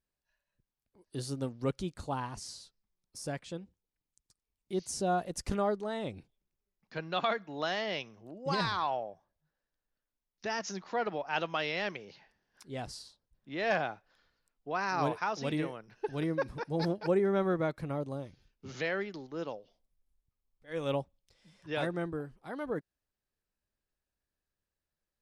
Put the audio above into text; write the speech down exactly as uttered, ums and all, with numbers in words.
This is in the rookie class section. It's uh, it's Kennard Lang. Kennard Lang. Wow. Yeah. That's incredible. Out of Miami. Yes. Yeah. Wow. What, How's what he do you, doing? What do you well, What do you remember about Kennard Lang? Very little. Very little. Yeah. I remember. I remember.